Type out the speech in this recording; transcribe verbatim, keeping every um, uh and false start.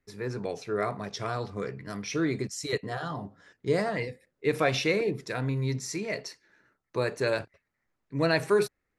visible throughout my childhood. And I'm sure you could see it now. Yeah, if if I shaved, I mean, you'd see it. But uh, when I first